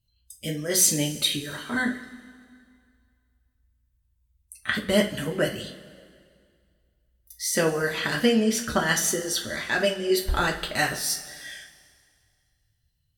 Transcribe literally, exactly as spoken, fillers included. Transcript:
in listening to your heart? I bet nobody. So we're having these classes, we're having these podcasts